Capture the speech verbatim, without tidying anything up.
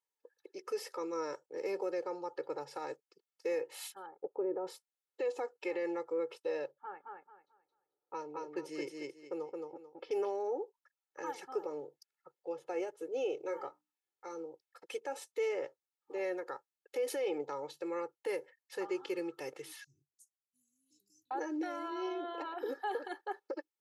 行くしかない。英語で頑張ってくださいって言って、はい、送り出して、さっき連絡が来て、はいはい、あの、無事、その、昨日、はいはい、昨晩発行したやつに、なんか、はい、あの、書き足して、で、なんか、訂正印みたいなのを押してもらって、それでいけるみたいです。あったー